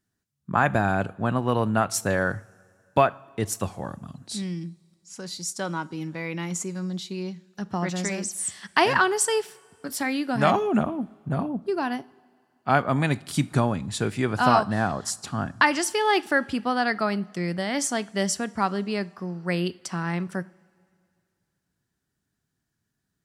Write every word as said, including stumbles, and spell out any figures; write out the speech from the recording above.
My bad, went a little nuts there, but it's the hormones. Mm. So she's still not being very nice even when she apologizes. Retreats. I and, honestly, f- sorry, you go ahead. No, no, no. You got it. I, I'm going to keep going. So if you have a thought oh, now, it's time. I just feel like for people that are going through this, like this would probably be a great time for